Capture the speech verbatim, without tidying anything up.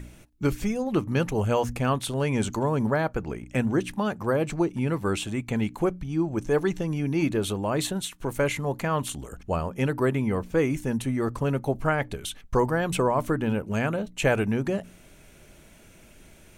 The field of mental health counseling is growing rapidly, and Richmont Graduate University can equip you with everything you need as a licensed professional counselor while integrating your faith into your clinical practice. Programs are offered in Atlanta, Chattanooga,